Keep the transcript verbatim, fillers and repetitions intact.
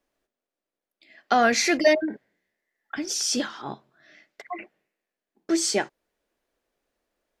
呃，是跟很小，不小。